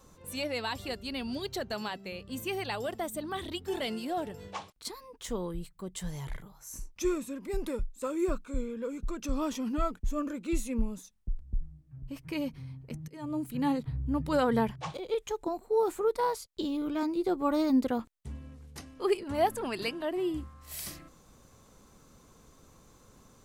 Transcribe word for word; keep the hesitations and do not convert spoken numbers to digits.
Si es de Baggio, tiene mucho tomate. Y si es de la huerta, es el más rico y rendidor. ¿Chancho o bizcocho de arroz? Che, serpiente, ¿sabías que los bizcochos Baggio Snack son riquísimos? Es que estoy dando un final, no puedo hablar. Hecho con jugo de frutas y blandito por dentro. Uy, ¿me das un Belén, Gordi?